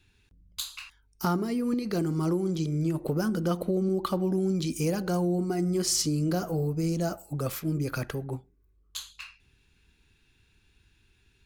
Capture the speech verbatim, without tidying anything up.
Amayuuni gano malungi nnyo kubanga gakuumuuka bulungi era gawooma nnyo singa obeera ogafumbye katogo.